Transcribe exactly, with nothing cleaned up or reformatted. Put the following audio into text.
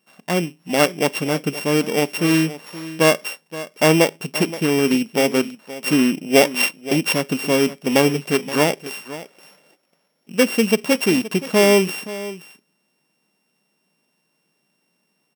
I might watch an episode or two, but I'm not particularly bothered to watch each episode the moment it drops. This is a pity, because